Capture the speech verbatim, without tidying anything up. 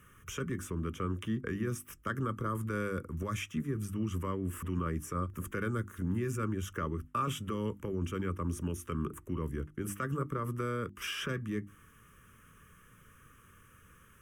Przebieg sądeczanki jest tak naprawdę właściwie wzdłuż wałów Dunajca, w terenach niezamieszkałych, aż do połączenia tam z mostem w Kurowie. Więc tak naprawdę przebieg